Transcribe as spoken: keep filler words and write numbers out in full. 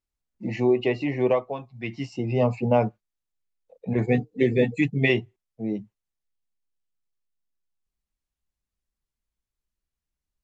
Je, Chelsea jouera contre Betis Séville en finale le, vingt le vingt-huit mai. Oui.